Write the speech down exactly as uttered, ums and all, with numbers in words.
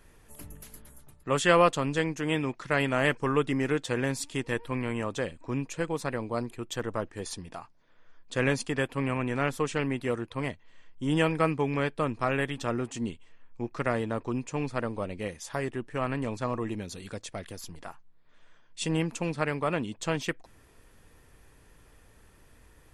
러시아와 전쟁 중인 우크라이나의 볼로디미르 젤렌스키 대통령이 어제 군 최고사령관 교체를 발표했습니다. 젤렌스키 대통령은 이날 소셜미디어를 통해 이 년간 복무했던 발레리 잘루진이 우크라이나 군 총사령관에게 사의를 표하는 영상을 올리면서 이같이 밝혔습니다. 신임 총사령관은 이천십구